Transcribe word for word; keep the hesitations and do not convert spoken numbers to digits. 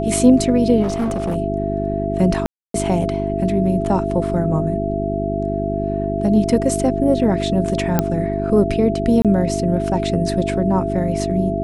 He seemed to read it attentively, then tossed his head and remained thoughtful for a moment. Then he took a step in the direction of the traveler, who appeared to be immersed in reflections which were not very serene.